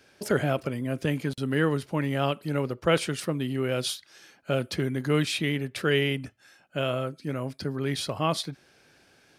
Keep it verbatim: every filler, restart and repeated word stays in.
are happening. I think, as Amir was pointing out, you know, the pressures from the U S uh, to negotiate a trade, uh, you know, to release the hostage.